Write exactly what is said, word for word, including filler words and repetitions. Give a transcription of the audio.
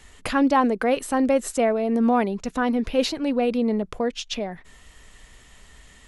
Come down the great sunbathed stairway in the morning to find him patiently waiting in a porch chair.